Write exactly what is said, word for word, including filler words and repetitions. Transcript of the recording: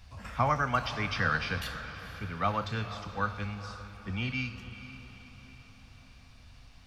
however much they cherish it, to the relatives, to orphans, the needy,